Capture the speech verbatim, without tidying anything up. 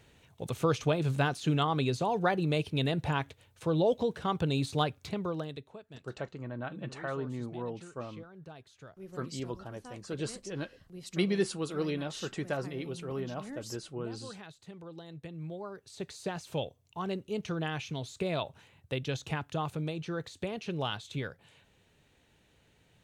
Well, the first wave of that tsunami is already making an impact for local companies like Timberland Equipment. Protecting an, an entirely new world from, from evil kind of thing. So just an, maybe this was early enough, or two thousand eight was early enough that this was... Never has Timberland been more successful on an international scale. They just capped off a major expansion last year.